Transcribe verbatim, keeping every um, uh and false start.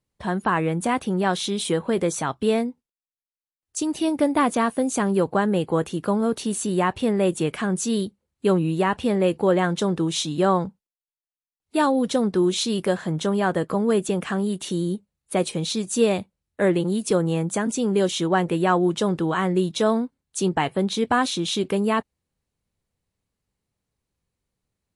团法人家庭药师学会的小编。今天跟大家分享有关美国提供 O T C 鸦片类拮抗剂，用于鸦片类过量中毒使用。药物中毒是一个很重要的公卫健康议题，在全世界二零一九年将近六十万个药物中毒案例中，近 百分之八十 是跟鸦